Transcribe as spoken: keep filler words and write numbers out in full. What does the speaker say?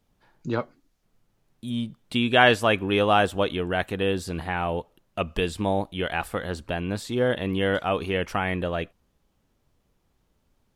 Yep. You, do you guys like realize what your record is and how abysmal your effort has been this year? And you're out here trying to like